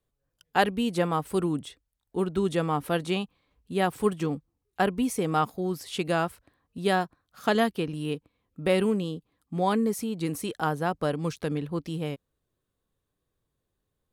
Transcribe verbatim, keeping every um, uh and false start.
عربی جمع فروج اردو جمع فرجیں یا فرجوں عربی سے ماخوذ شگاف یا خلا کے لیے بیرونی مؤنثی جنسی اعضاء پر مشتمل ہوتی ہے ۔